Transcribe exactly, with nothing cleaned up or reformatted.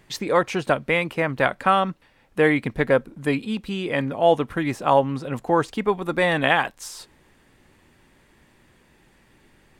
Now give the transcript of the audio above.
It's the archers dot bandcamp dot com. There you can pick up the E P and all the previous albums, and of course, keep up with the band at